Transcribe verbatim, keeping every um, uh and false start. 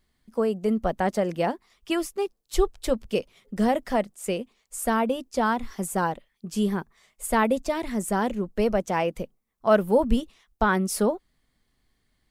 को एक दिन पता चल गया कि उसने छुप छुप के घर खर्च से साढ़े चार हजार जी हाँ साढ़े चार हजार रुपये बचाए थे, और वो भी पाँच सौ